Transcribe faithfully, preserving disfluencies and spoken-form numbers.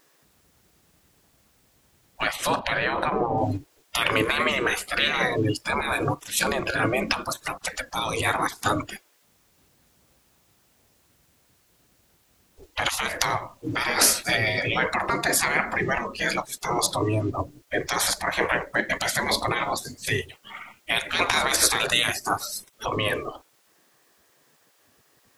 Pues súper, yo como terminé mi maestría en el tema de nutrición y entrenamiento, pues creo que te puedo guiar bastante. Perfecto. Verás, eh, lo importante es saber primero qué es lo que estamos comiendo. Entonces, por ejemplo, empe- empecemos con algo sencillo. Eh, ¿Cuántas veces al día estás comiendo?